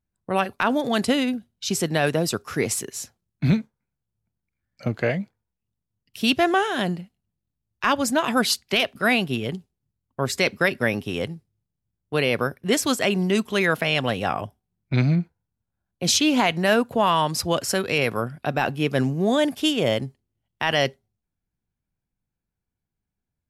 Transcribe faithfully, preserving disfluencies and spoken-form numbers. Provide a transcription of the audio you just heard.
We're like, I want one too. She said, no, those are Chris's. Mm-hmm. Okay. Keep in mind, I was not her step grandkid or step great grandkid, whatever. This was a nuclear family, y'all. Mm-hmm. And she had no qualms whatsoever about giving one kid out of